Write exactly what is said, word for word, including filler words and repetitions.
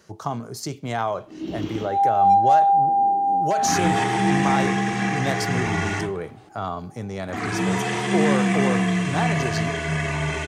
will come seek me out and be like, um, what what should my next movie be doing um, in the N F T space? Or, or managers